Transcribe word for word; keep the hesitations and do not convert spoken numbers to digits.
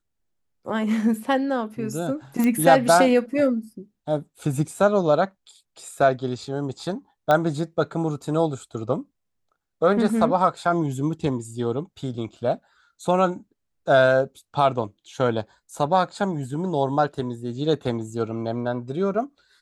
Aynen. Sen ne Değil mi? yapıyorsun? Fiziksel Ya bir şey ben yapıyor musun? e, fiziksel olarak kişisel gelişimim için ben bir cilt bakım rutini oluşturdum. Hı Önce hı. sabah akşam yüzümü temizliyorum peelingle. Sonra e, pardon şöyle sabah akşam yüzümü normal temizleyiciyle temizliyorum, nemlendiriyorum.